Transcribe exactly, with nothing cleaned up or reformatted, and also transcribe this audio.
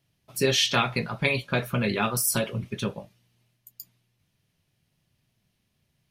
sehr stark in Abhängigkeit von der Jahreszeit und Witterung.